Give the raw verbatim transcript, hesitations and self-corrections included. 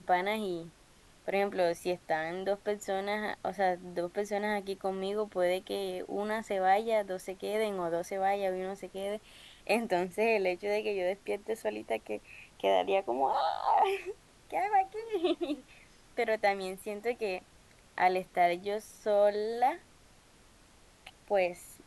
panas y, por ejemplo, si están dos personas, o sea, dos personas aquí conmigo, puede que una se vaya, dos se queden, o dos se vayan y uno se quede. Entonces el hecho de que yo despierte solita que quedaría como, ¡ah! ¿Qué hago aquí? Pero también siento que al estar yo sola, pues